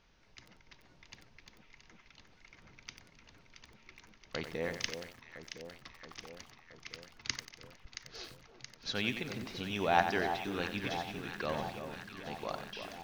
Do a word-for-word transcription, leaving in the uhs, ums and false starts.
Right there, right there, right there, right there, right there, right there. So you can continue after it too, like you can just keep it going. Like watch.